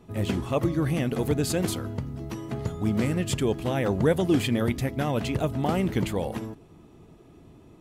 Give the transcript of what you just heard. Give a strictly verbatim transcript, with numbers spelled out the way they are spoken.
as you hover your hand over the sensor. We managed to apply a revolutionary technology of mind control.